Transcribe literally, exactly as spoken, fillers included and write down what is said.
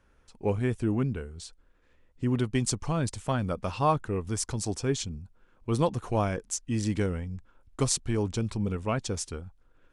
or hear through windows, he would have been surprised to find that the Harker of this consultation was not the quiet, easy-going, gossipy old gentleman of Wrychester,